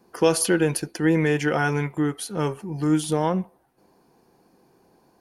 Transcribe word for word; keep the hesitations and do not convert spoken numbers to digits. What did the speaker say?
Clustered into three major island groups of Luzon.